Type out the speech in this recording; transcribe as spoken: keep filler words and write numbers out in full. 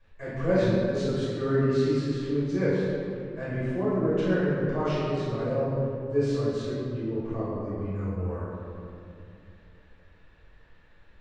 At present this obscurity ceases to exist, and before the return of the Pasha Ismail this uncertainty will probably be no more.